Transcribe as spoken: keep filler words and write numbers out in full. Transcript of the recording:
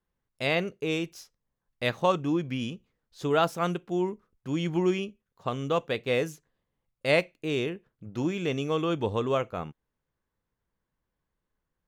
N H এশ দুই B Churachandpur Tuivai খণ্ড পেকেজ এক এৰ দুই লেনিঙলৈ বহলোৱাৰ কাম